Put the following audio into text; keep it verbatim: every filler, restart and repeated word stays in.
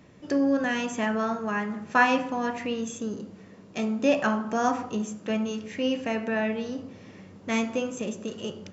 two nine seven one five four three C and date of birth is twenty three February nineteen sixty eight